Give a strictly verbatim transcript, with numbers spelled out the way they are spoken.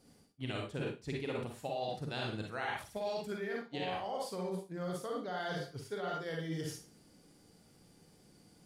you know, to, to get them to fall to them in the draft. Fall to them? Yeah. Or also, you know, some guys sit out there and they just